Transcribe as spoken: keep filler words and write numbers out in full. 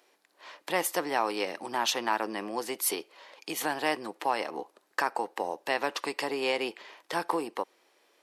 Predstavljao je u našoj narodnoj muzici izvanrednu pojavu, kako po pevačkoj karijeri, tako i po